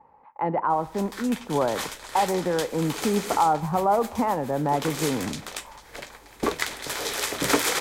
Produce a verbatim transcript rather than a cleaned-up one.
and Alison Eastwood, editor-in-chief of Hello Canada magazine.